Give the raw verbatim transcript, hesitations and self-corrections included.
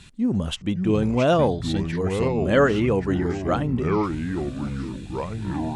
You must be doing well, since you're so merry over your grinding.